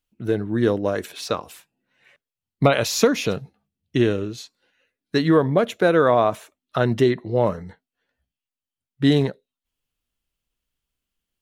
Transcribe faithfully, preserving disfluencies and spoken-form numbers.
than real life self. My assertion is that you are much better off on date one being